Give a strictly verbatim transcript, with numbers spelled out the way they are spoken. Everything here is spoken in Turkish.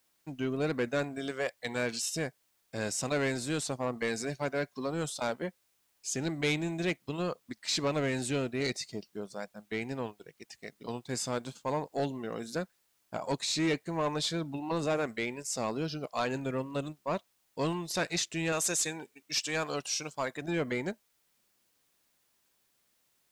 duyguları, beden dili ve enerjisi e, sana benziyorsa falan benzer ifadeler kullanıyorsa abi senin beynin direkt bunu bir kişi bana benziyor diye etiketliyor zaten. Beynin onu direkt etiketliyor. Onun tesadüf falan olmuyor. O yüzden ya, o kişiyi yakın ve anlaşılır bulmanı zaten beynin sağlıyor. Çünkü aynı nöronların var. Onun sen iç dünyası senin iç dünyanın örtüşünü fark ediyor beynin.